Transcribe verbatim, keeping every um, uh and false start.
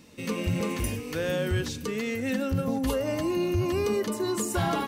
There is still a way to salvation.